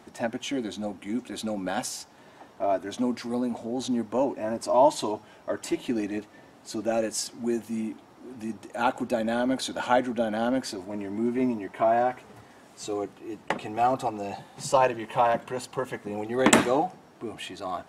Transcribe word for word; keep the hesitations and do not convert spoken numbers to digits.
the temperature, there's no goop, there's no mess, uh, there's no drilling holes in your boat, and it's also articulated so that it's with the the aquadynamics or the hydrodynamics of when you're moving in your kayak. So it, it can mount on the side of your kayak perfectly, and when you're ready to go, boom, she's on.